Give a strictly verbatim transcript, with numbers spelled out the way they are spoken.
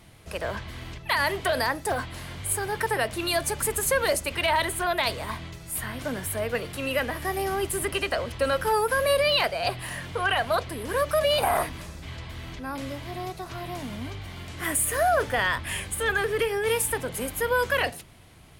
けど、なんとなんとその方が君を直接処分してくれはるそうなんや。最後の最後に君が長年追い続けてたお人の顔が見るんやで。ほらもっと喜びや。なんで震えてはるん？あ、そうか。その触れ嬉しさと絶望から